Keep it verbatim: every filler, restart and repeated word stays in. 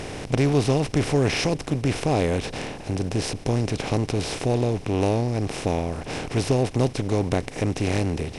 but he was off before a shot could be fired, and the disappointed hunters followed long and far, resolved not to go back empty-handed.